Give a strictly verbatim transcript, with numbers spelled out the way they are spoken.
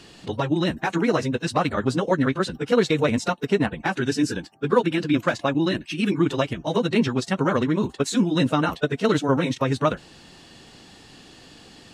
By Wu Lin. After realizing that this bodyguard was no ordinary person, the killers gave way and stopped the kidnapping. After this incident, the girl began to be impressed by Wu Lin. She even grew to like him, although the danger was temporarily removed. But soon Wu Lin found out that the killers were arranged by his brother.